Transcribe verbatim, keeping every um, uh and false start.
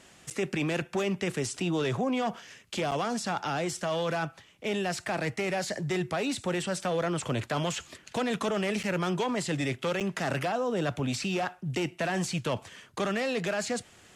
Este primer puente festivo de junio que avanza a esta hora en las carreteras del país. Por eso hasta ahora nos conectamos con el coronel Germán Gómez, el director encargado de la Policía de Tránsito. Coronel, gracias